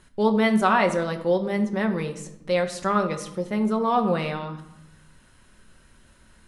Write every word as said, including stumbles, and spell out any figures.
Old men's eyes are like old men's memories. They are strongest for things a long way off.